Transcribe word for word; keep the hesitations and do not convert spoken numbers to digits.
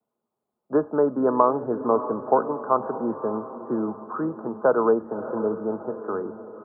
This may be among his most important contributions to pre-Confederation Canadian history.